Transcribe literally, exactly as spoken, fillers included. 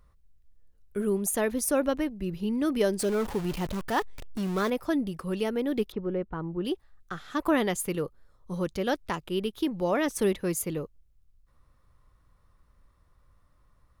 Room ছাৰ্ভিচৰ বাবে বিভিন্ন ব্যঞ্জনৰ সুবিধা থকা ইমান এখন দীঘলীয়া মেনু দেখিবলৈ পাম বুলি আশা কৰা নাছিলোঁ। হোটেলত তাকেই দেখি বৰ আচৰিত হৈছিলোঁ।